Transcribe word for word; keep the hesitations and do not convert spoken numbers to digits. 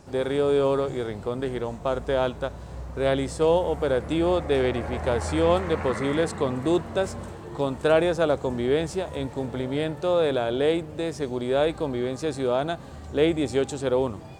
de Río de Oro y Rincón de Girón, parte alta, realizó operativo de verificación de posibles conductas contrarias a la convivencia en cumplimiento de la Ley de Seguridad y Convivencia Ciudadana, Ley dieciocho cero uno.